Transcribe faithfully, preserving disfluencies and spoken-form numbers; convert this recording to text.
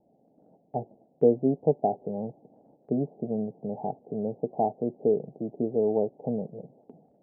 As busy professionals, these students may have to miss a class or two due to their work commitments.